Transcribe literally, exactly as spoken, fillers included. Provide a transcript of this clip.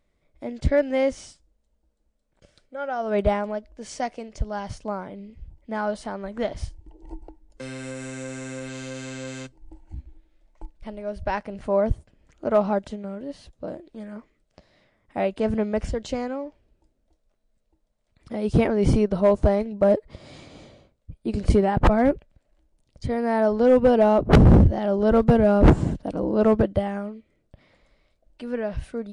And turn this not all the way down, like the second to last line. Now it'll sound like this. Kind of goes back and forth. A little hard to notice, but you know. Alright, give it a mixer channel. Now you can't really see the whole thing, but you can see that part. Turn that a little bit up, that a little bit up, that a little bit down. Give it a fruity